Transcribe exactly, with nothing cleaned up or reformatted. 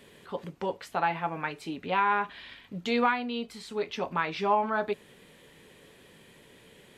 up the books that I have on my T B R? Do I need to switch up my genre?